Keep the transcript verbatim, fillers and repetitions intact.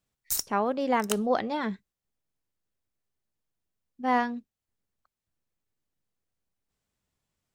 Cháu đi làm về muộn nhá. Vâng.